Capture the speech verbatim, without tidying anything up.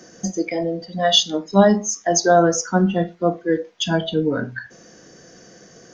domestic and international flights, as well as contract corporate charter work.